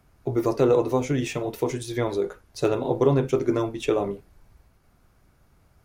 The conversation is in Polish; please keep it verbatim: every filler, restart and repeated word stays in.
"Obywatele odważyli się utworzyć związek, celem obrony przed gnębicielami."